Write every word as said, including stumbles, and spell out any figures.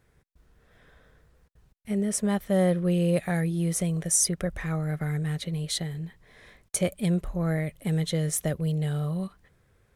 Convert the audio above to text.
In this method, we are using the superpower of our imagination to import images that we know